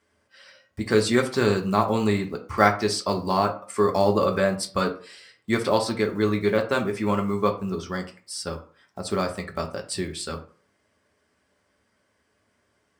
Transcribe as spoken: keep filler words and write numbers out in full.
Because you have to not only, like, practice a lot for all the events, but you have to also get really good at them if you wanna move up in those rankings, so that's what I think about that too, so